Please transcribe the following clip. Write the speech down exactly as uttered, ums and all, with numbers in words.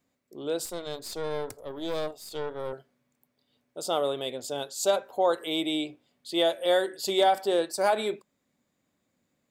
listen and serve a real server. That's not really making sense. Set port eighty. So yeah, air, so you have to. So how do you